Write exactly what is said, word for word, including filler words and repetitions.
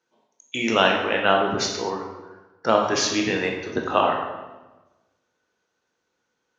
Eli ran out of the store, down the street and into the car.